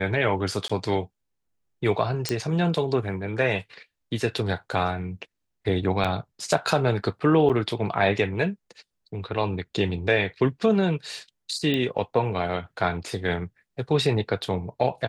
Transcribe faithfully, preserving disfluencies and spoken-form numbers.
해요. 그래서 저도 요가 한지 삼 년 정도 됐는데, 이제 좀 약간 그 요가 시작하면 그 플로우를 조금 알겠는 좀 그런 느낌인데, 골프는 혹시 어떤가요? 약간 지금 해보시니까 좀, 어,